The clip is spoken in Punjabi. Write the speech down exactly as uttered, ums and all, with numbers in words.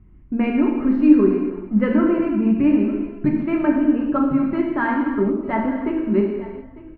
ਮੈਨੂੰ ਖੁਸ਼ੀ ਹੋਈ ਜਦੋਂ ਮੇਰੇ ਬੇਟੇ ਨੇ ਪਿਛਲੇ ਮਹੀਨੇ ਕੰਪਿਊਟਰ ਸਾਇੰਸ ਤੋਂ ਸਟੈਟਿਸਟਿਕਸ ਵਿੱਚ